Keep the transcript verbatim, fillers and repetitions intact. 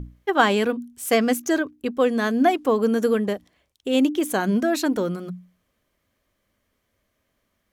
എൻറെ വയറും സെമസ്റ്ററും ഇപ്പോൾ നന്നായി പോകുന്നതുകൊണ്ട് എനിക്ക് സന്തോഷം തോന്നുന്നു.